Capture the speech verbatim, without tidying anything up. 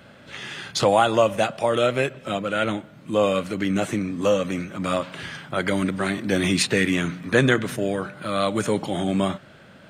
So I love that part of it, uh, but I don't love, there'll be nothing loving about uh, going to Bryant Dennehy Stadium. Been there before uh, with Oklahoma.